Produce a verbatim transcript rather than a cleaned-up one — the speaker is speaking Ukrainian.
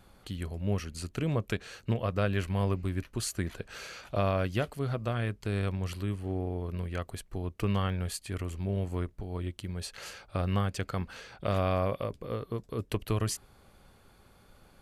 які його можуть затримати, ну а далі ж мали би відпустити. А як ви гадаєте, можливо, ну якось по тональності розмови, по якимось натякам, а, тобто Росія